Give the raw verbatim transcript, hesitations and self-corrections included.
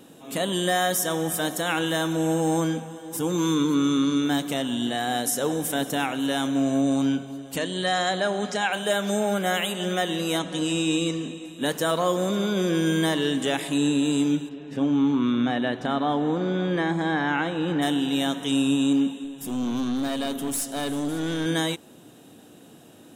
كلا سوف تعلمون ثم كلا سوف تعلمون كلا لو تعلمون علم اليقين لترون الجحيم ثم لترونها عين اليقين ثم لتسألن